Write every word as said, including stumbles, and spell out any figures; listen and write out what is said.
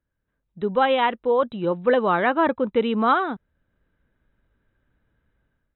Dubai airport எவ்வளவு அழகா இருக்கும் தெரியுமா?